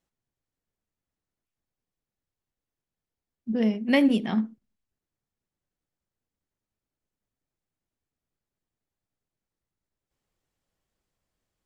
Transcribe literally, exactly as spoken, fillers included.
对，那你呢？